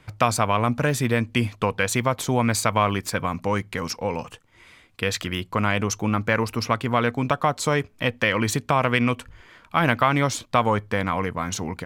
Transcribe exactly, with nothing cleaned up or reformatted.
Tasavallan presidentti totesivat Suomessa vallitsevan poikkeusolot. Keskiviikkona eduskunnan perustuslakivaliokunta katsoi, ettei olisi tarvinnut, ainakaan jos tavoitteena oli vain sulkea